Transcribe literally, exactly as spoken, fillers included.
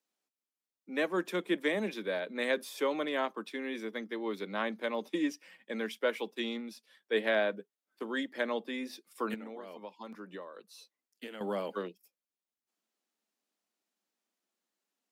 never took advantage of that. And they had so many opportunities. I think there was a nine penalties in their special teams. They had three penalties for in north of one hundred yards. In a row. Earth.